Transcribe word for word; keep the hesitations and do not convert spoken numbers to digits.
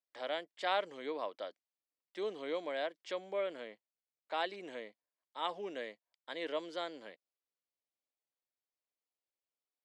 वाठारांत चार न्हंयो व्हांवतात. त्यो न्हंयो म्हळ्यार चंबळ न्हंय, काली न्हंय, आहू न्हंय आनी रमझान न्हंय.